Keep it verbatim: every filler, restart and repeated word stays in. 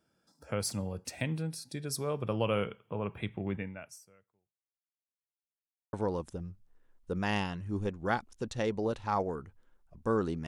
personal attendant did as well, but a lot of a lot of people within that circle. Several of them. The man who had rapped the table at Howard, a burly